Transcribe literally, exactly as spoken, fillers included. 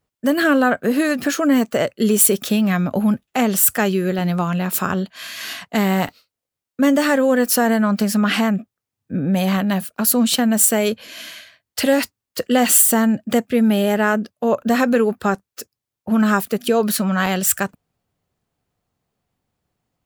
Den handlar, huvudpersonen heter Lizzie Kingham och hon älskar julen i vanliga fall. Eh, men det här året så är det någonting som har hänt med henne. Alltså hon känner sig trött, ledsen, deprimerad och det här beror på att hon har haft ett jobb som hon har älskat